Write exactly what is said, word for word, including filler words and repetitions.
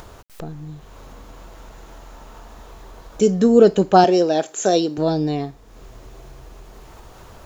ты дура тупорылая овца ебаная